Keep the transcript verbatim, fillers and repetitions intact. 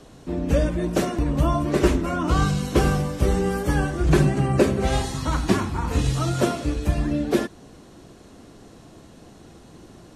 Every time you hold me, my heart stops beating every minute. I love you, baby.